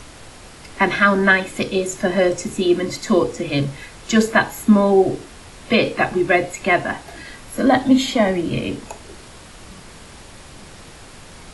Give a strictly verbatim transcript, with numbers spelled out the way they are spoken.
and how nice it is for her to see him and to talk to him. Just that small bit that we read together. So let me show you.